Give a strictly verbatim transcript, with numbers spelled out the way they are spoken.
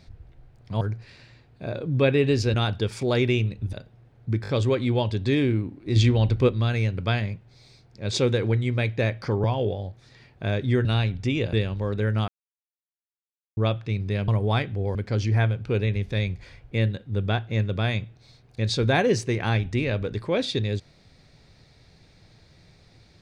Uh, but it is not deflating, because what you want to do is you want to put money in the bank uh, so that when you make that corral, uh, you're an idea of them, or they're not interrupting them on a whiteboard because you haven't put anything in the ba- in the bank. And so that is the idea. But the question is,